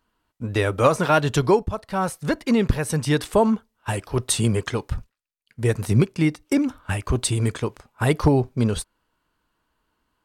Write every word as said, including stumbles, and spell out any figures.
Der Börsenradio To Go Podcast wird Ihnen präsentiert vom Heiko Theme Club. Werden Sie Mitglied im Heiko Theme Club. Heiko-